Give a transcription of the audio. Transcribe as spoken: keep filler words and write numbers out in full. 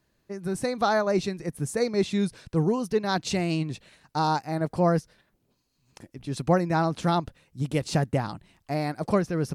It's the same violations. It's the same issues. The rules did not change. Uh, and, of course, if you're supporting Donald Trump, you get shut down. And, of course, there was